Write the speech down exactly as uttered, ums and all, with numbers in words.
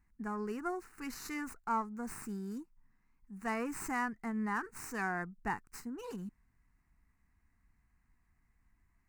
The little fishes of the sea, they sent an answer back to me.